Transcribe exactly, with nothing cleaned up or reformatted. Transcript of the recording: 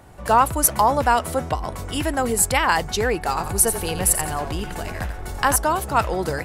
Goff was all about football, even though his dad, Jerry Goff, was a famous M L B player. As Goff got older,